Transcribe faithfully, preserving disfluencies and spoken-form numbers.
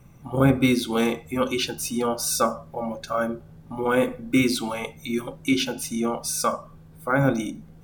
Mwen bezwen yon échantillon cent. One more time. Mwen bezwen yon échantillon cent. Finally,